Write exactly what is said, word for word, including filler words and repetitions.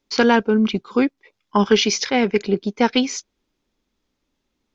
Seul album du groupe enregistré avec le guitariste